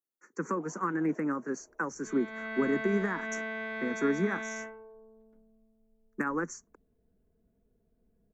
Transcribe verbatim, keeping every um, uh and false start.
to focus on anything else else this week. Would it be that? The answer is yes. Now let's